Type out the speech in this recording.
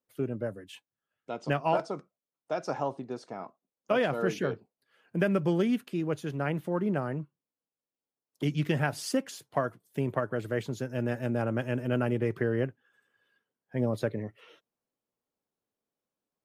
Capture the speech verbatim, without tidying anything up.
food and beverage. That's a, now, all, that's a that's a healthy discount. That's oh yeah, for sure. Good. And then the Believe Key, which is nine forty-nine. It, you can have six park theme park reservations in, in, in that in, in a ninety day period. Hang on one second here.